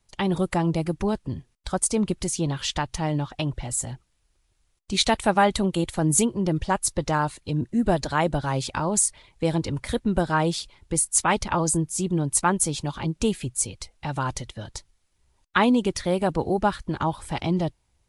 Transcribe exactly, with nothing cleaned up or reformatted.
ein Rückgang der Geburten. Trotzdem gibt es je nach Stadtteil noch Engpässe. Die Stadtverwaltung geht von sinkendem Platzbedarf im Über drei Bereich aus, während im Krippenbereich bis zweitausendsiebenundzwanzig noch ein Defizit erwartet wird. Einige Träger beobachten auch veränderte